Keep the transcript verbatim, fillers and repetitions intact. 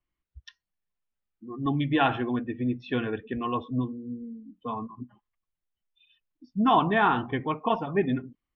non mi piace come definizione perché non lo so. Non, so, non, no, neanche qualcosa, vedi,